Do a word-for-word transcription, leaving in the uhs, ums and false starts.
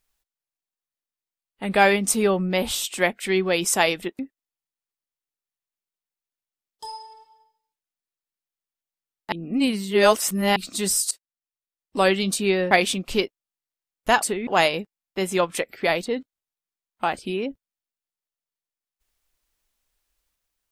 and go into your mesh directory where you saved it. And you need to do else, and then you can just load into your creation kit that too. Way there's the object created right here.